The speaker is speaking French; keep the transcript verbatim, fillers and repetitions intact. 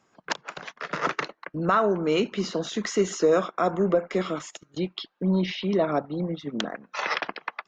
Mahomet puis son successeur Abou Bakr as-Siddiq unifient l'Arabie musulmane.